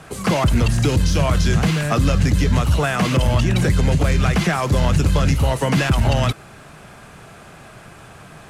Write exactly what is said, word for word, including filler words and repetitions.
Carton, I'm still charging. I love to get my clown on. Take them away like Calgon to the funny farm from now on.